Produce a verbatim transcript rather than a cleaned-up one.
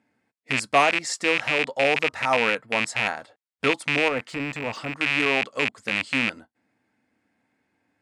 His body still held all the power it once had, built more akin to a hundred-year-old oak than a human.